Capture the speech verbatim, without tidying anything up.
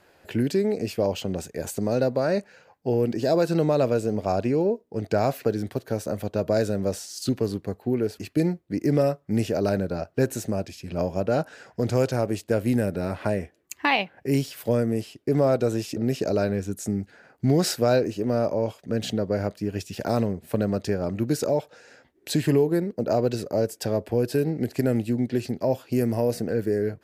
Klüting. Ich war auch schon das erste Mal dabei. Und ich arbeite normalerweise im Radio und darf bei diesem Podcast einfach dabei sein, was super, super cool ist. Ich bin, wie immer, nicht alleine da. Letztes Mal hatte ich die Laura da und heute habe ich Davina da. Hi. Hi. Ich freue mich immer, dass ich nicht alleine sitzen muss, weil ich immer auch Menschen dabei habe, die richtig Ahnung von der Materie haben. Du bist auch Psychologin und arbeitest als Therapeutin mit Kindern und Jugendlichen, auch hier im Haus im L W L